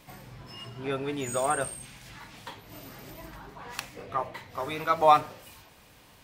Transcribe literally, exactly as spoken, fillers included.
Nhường mới nhìn rõ được. Cọc cọc in carbon.